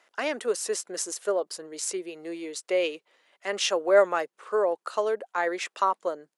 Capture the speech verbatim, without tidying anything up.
I am to assist Missus Phillips in receiving New Year's Day, and shall wear my pearl-colored Irish poplin.